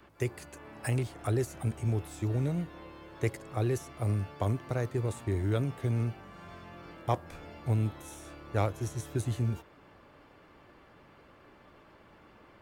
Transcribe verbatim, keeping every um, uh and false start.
deckt eigentlich alles an Emotionen, deckt alles an Bandbreite, was wir hören können, ab. Und ja, das ist für sich ein